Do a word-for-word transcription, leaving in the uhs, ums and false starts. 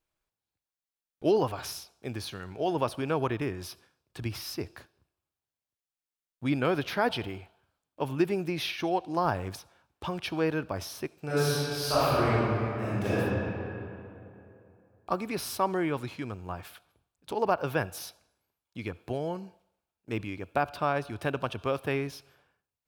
All of us in this room, all of us, we know what it is to be sick. We know the tragedy of living these short lives punctuated by sickness, suffering, and death. I'll give you a summary of the human life. It's all about events. You get born, maybe you get baptized, you attend a bunch of birthdays,